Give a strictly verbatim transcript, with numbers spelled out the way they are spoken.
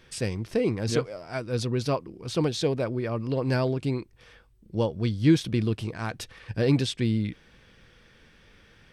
same thing. And yep. so uh, as a result, so much so that we are lo- now looking, well, we used to be looking at uh, industry